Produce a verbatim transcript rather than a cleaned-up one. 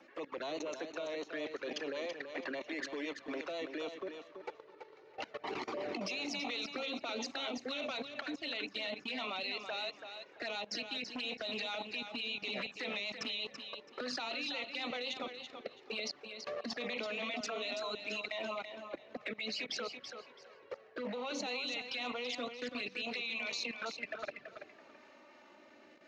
तो बनाया जा सकता है, इसमें पोटेंशियल है, इंटरनेशनल एक्सपोजर मिलता है प्लेयर्स को। जी जी बिल्कुल, पाकिस्तान पूरे पाकिस्तान से लड़कियां थी हमारे साथ, कराची की थी, पंजाब की थी, गिलगित से मैं थी, तो सारी लड़कियां बड़े उस पे भी टूर्नामेंट्स वगैरह होती हैं, चैंपियनशिप्स, तो बहुत सारी लड़कियां बड़े शौक से खेलती हैं यूनिवर्सिटी।